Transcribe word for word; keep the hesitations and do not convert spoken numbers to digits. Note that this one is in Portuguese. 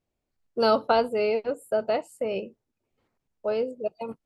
Não, fazer eu até sei. Pois é.